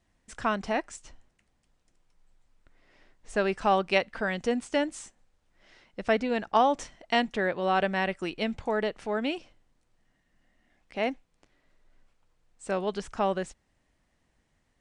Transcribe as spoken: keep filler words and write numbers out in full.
context. So we call get current instance. If I do an alt enter, it will automatically import it for me. Okay. So we'll just call this